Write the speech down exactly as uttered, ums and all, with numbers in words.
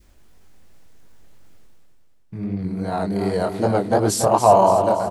مم، يعني افلام اجنبي الصراحه لا.